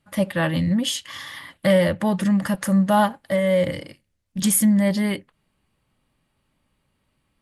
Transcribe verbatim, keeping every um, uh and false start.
tekrar inmiş. E, Bodrum katında e, cisimleri